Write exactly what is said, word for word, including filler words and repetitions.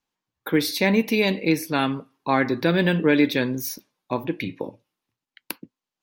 Christianity and Islam are the dominant religions of the people.